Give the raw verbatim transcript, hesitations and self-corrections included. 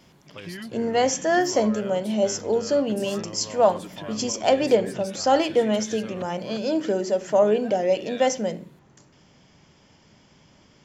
Investor sentiment has also remained strong, which is evident from solid domestic demand and inflows of foreign direct investment.